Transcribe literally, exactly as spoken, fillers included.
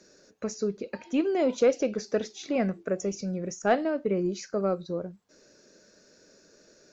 по сути, активное участие государств-членов в процессе универсального периодического обзора.